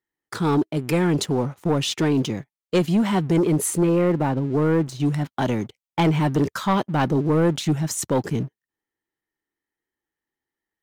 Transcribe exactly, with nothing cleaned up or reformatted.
become a guarantor for a stranger. If you have been ensnared by the words you have uttered and have been caught by the words you have spoken,